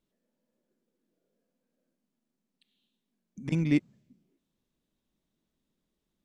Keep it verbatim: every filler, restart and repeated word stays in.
Bingley